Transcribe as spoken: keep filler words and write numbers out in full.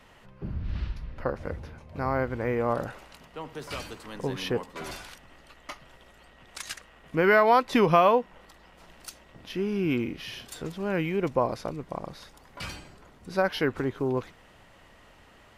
Perfect. Now I have an A R. Don't piss off the twins anymore, shit. Please. Maybe I want to, ho. Jeez. Since when are you the boss? I'm the boss. This is actually a pretty cool look.